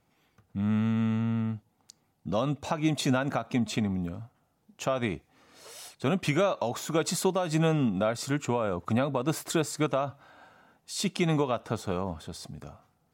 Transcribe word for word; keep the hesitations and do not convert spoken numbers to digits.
음, 넌 파김치, 난 갓김치님은요. 차디, 저는 비가 억수같이 쏟아지는 날씨를 좋아해요. 그냥 봐도 스트레스가 다 씻기는 것 같아서요. 하셨습니다.